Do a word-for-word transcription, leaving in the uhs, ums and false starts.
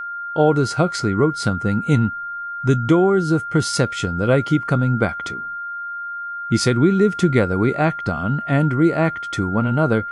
Aldous Huxley wrote something in The Doors of Perception that I keep coming back to. He said we live together, we act on and react to one another